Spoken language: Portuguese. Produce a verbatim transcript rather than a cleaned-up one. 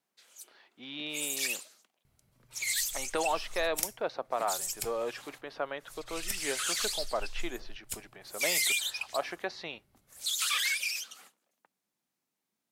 E então acho que é muito essa parada, entendeu? É o tipo de pensamento que eu tô hoje em dia. Se você compartilha esse tipo de pensamento, acho que assim,